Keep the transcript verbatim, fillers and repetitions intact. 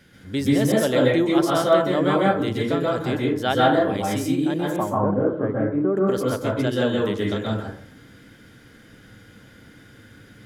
Business collective आसा ते नव्या उद्देजकांखातीर जाल्यार वायसीई आनी फावंडर्स सोसायटी चड प्रस्थापीत जाल्ल्या उद्देजकांखातीर.